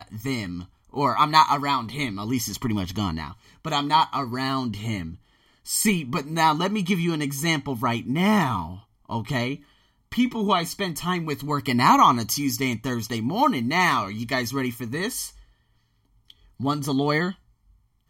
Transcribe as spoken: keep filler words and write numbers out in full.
them, or I'm not around him. Elise is pretty much gone now, but I'm not around him. See, but now let me give you an example right now, okay? People who I spend time with working out on a Tuesday and Thursday morning. Now, are you guys ready for this? One's a lawyer,